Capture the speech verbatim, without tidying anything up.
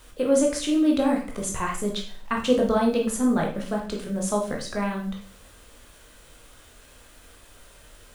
It was extremely dark, this passage, after the blinding sunlight reflected from the sulphurous ground.